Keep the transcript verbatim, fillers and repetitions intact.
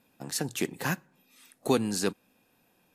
sang chuyện khác. Quân giờ